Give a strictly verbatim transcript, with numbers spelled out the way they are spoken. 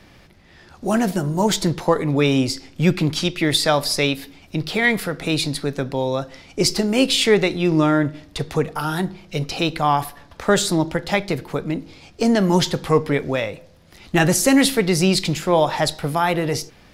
One of the most important ways you can keep yourself safe in caring for patients with Ebola is to make sure that you learn to put on and take off personal protective equipment in the most appropriate way. Now, the Centers for Disease Control has provided us